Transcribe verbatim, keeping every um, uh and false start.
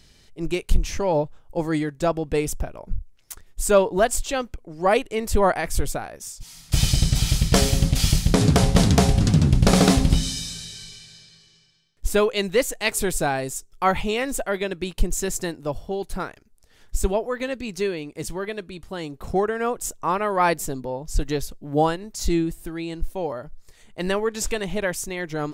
and get control over your double bass pedal. So let's jump right into our exercise. So in this exercise, our hands are going to be consistent the whole time. So what we're going to be doing is we're going to be playing quarter notes on our ride cymbal, so just one, two, three, and four. And then we're just going to hit our snare drum